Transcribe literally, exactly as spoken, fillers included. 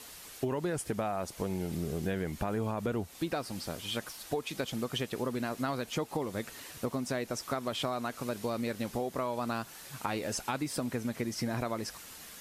Urobia z teba aspoň, neviem, Paliho Haberu? Pýtal som sa, že však s počítačom dokážete urobiť na, naozaj čokoľvek. Dokonca aj tá skladba Šala nakladať bola mierne poupravovaná. Aj s Addisom, keď sme kedysi nahrávali